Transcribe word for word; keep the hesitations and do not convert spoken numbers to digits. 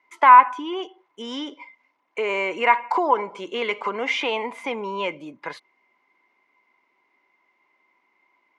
stati i, eh, i racconti e le conoscenze mie di persone